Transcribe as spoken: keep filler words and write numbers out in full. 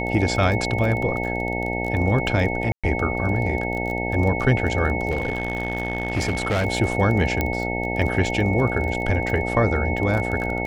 he decides to buy a book, and more type and paper are made, and more printers are employed. He subscribes to foreign missions, and Christian workers penetrate farther into Africa.